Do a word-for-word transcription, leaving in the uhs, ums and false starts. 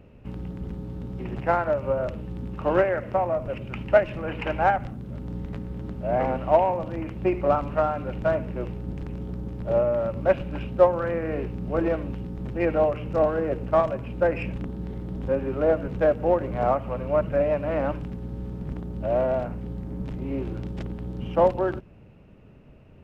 He's a kind of a career fellow that's a specialist in Africa. And all of these people I'm trying to think of, uh, Mister Story, William Theodore Story at College Station, says he lived at their boarding house when he went to A and M. Uh, he's sobered